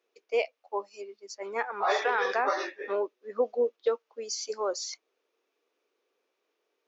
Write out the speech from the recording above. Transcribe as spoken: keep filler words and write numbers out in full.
ifite kohererezanya amafaranga mu bihugu byo ku isi hose